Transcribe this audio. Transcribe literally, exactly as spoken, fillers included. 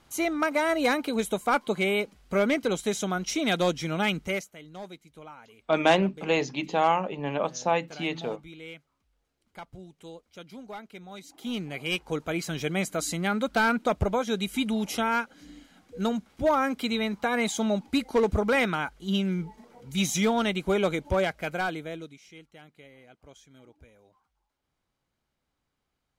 Se magari anche questo fatto che probabilmente lo stesso Mancini ad oggi non ha in testa il nove titolari. A man plays guitar in an outside theater. Immobile, Caputo, ci aggiungo anche Moise Kean che col Paris Saint-Germain sta segnando tanto. A proposito di fiducia, non può anche diventare insomma un piccolo problema in visione di quello che poi accadrà a livello di scelte anche al prossimo europeo?